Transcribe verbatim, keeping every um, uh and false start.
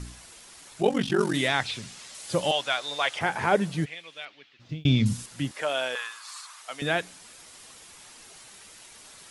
What was your reaction to all that? Like, how, how did you handle that with the team? Because, I mean, that